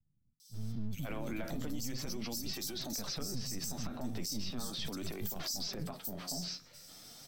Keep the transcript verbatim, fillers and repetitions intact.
Alors la compagnie du S A D aujourd'hui c'est deux cents personnes, c'est cent cinquante techniciens sur le territoire français partout en France.